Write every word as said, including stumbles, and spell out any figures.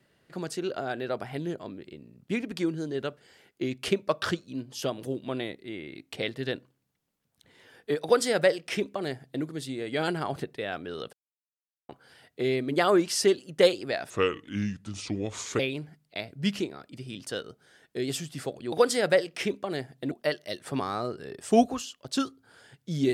Det kommer til at netop at handle om en virkelig begivenhed, netop øh, Kæmperkrigen, som romerne øh, kaldte den. Øh, og grund til, at jeg har valgt kæmperne, at nu kan man sige, at Jørgen har det der med... Øh, men jeg er jo ikke selv i dag i hvert fald i den store fan af vikinger i det hele taget. Øh, jeg synes, de får jo... Og grund til, at jeg har valgt kæmperne, er nu alt, alt for meget øh, fokus og tid i